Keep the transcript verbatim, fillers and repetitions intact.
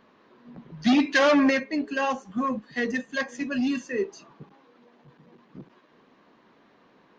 The term mapping class group has a flexible usage.